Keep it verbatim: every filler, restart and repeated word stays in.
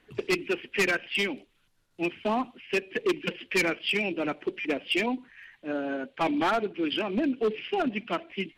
exaspération. On sent cette exaspération dans la population, euh, pas mal de gens, même au sein du parti